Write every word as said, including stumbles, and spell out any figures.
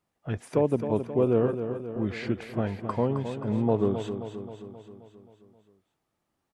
I thought about whether we should find coins and models.